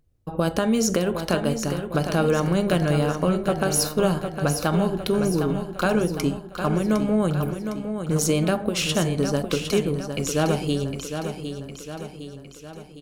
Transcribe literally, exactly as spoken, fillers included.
bakwata amaizi garikutagata bataburamu engano ya all-purpose batamu obutunguru karoti hamwe n'omwonyo nizenda kushushaniza totiro ez'abahindi.